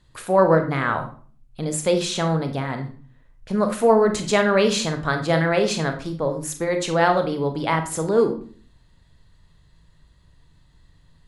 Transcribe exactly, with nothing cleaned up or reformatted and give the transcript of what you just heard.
forward now, and his face shone again. Can look forward to generation upon generation of people whose spirituality will be absolute.